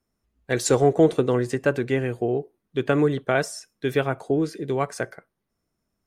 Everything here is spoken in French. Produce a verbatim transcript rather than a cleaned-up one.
Elle se rencontre dans les États de Guerrero, de Tamaulipas, de Veracruz et d'Oaxaca.